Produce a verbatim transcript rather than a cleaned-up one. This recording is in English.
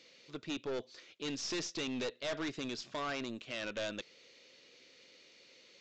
the people insisting that everything is fine in Canada and the